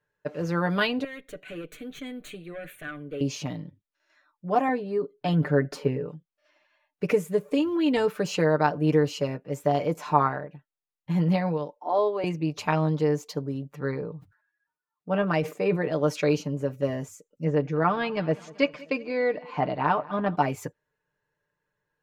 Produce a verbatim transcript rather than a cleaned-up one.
As a reminder to pay attention to your foundation. What are you anchored to? Because the thing we know for sure about leadership is that it's hard, and there will always be challenges to lead through. One of my favorite illustrations of this is a drawing of a stick figure headed out on a bicycle.